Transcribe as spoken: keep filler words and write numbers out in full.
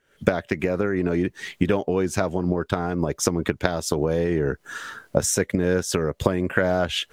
back together. You know, you, you don't always have one more time, like someone could pass away or a sickness or a plane crash.